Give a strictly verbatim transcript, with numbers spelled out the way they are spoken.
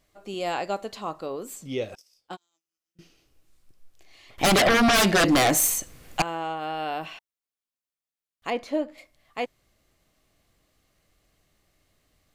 The uh, I got the tacos. Yes. Um, and oh my goodness, uh, I took I